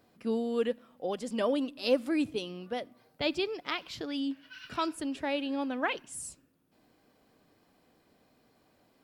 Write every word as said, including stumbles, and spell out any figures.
good or just knowing everything, but they didn't actually concentrating on the race.